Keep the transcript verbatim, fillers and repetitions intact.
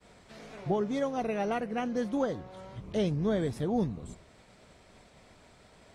Volvieron a regalar grandes duelos en nueve segundos.